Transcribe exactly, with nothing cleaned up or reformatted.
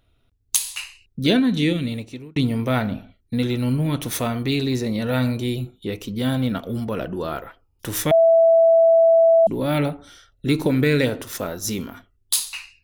Jana jioni nikirudi nyumbani, nilinunua tufaa mbili zenye rangi ya kijani na umbo la duara. Tufaa duara liko mbele ya tufaa zima.